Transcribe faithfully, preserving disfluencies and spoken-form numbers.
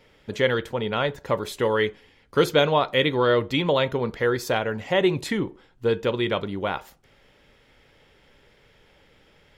The January twenty-ninth cover story, Chris Benoit, Eddie Guerrero, Dean Malenko, and Perry Saturn heading to the W W F.